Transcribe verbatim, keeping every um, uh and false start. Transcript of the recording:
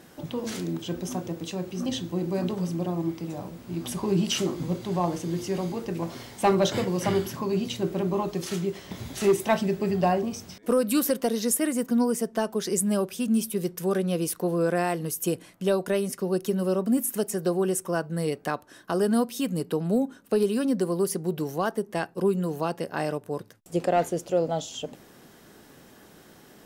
То вже писати я почала пізніше, бо я довго збирала матеріал. І психологічно готувалася до цієї роботи, бо саме важке було саме психологічно перебороти в собі цей страх і відповідальність. Продюсер та режисер зіткнулися також із необхідністю відтворення військової реальності. Для українського кіновиробництва це доволі складний етап, але необхідний, тому в павільйоні довелося будувати та руйнувати аеропорт. Декорації строїв наш